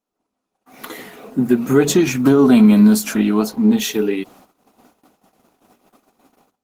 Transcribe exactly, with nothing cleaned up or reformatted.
The British building industry was initially